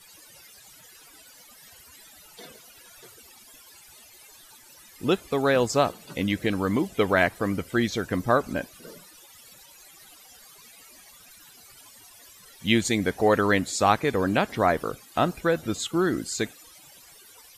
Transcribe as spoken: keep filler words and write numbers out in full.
Lift the rails up, and you can remove the rack from the freezer compartment. Using the quarter inch socket or nut driver, unthread the screws.